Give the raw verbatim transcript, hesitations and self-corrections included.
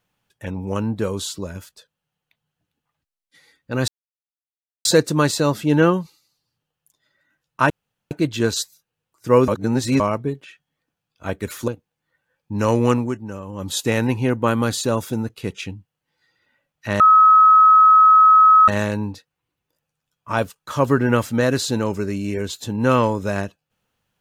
and one dose left. And I said to myself, you know, I could just throw the in the garbage. I could flip it. No one would know. I'm standing here by myself in the kitchen, and, and I've covered enough medicine over the years to know that